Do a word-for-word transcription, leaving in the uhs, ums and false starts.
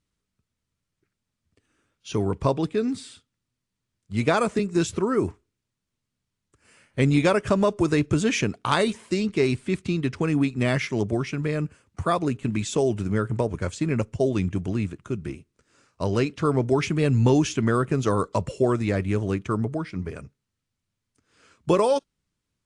So Republicans, you got to think this through. And you got to come up with a position. I think a fifteen to twenty week national abortion ban probably can be sold to the American public. I've seen enough polling to believe it could be. A late-term abortion ban, most Americans are abhor the idea of a late-term abortion ban. But all